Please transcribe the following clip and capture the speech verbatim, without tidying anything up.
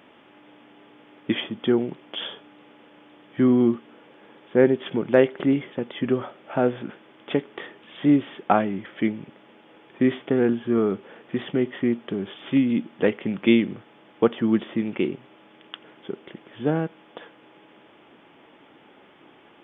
If you don't, you then it's more likely that you don't have checked this eye thing. This tells, uh, this makes it uh, see like in game, what you would see in game. So click that.